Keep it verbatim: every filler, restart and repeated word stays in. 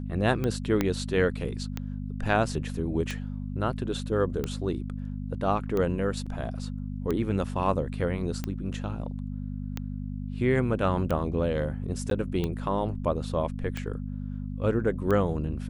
and that mysterious staircase, the passage through which, not to disturb their sleep, the doctor and nurse pass, or even the father carrying the sleeping child. Here Madame Danglars, instead of being calmed by the soft picture, uttered a groan and